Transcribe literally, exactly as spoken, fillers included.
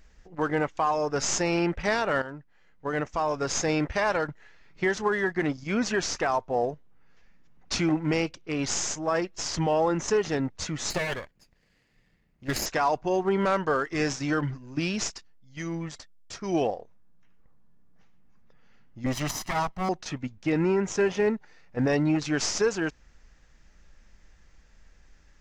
we're going to follow the same pattern. We're going to follow the same pattern. Here's where you're going to use your scalpel to make a slight small incision to start it. Your scalpel, remember, is your least used tool. Use your scalpel to begin the incision, and then use your scissors